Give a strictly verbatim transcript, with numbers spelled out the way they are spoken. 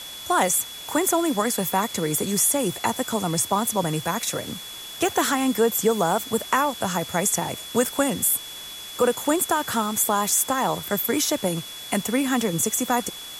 Plus, Quince only works with factories that use safe, ethical, and responsible manufacturing. Get the high-end goods you'll love without the high price tag with Quince. Go to quince dot com slash style for free shipping and three hundred sixty-five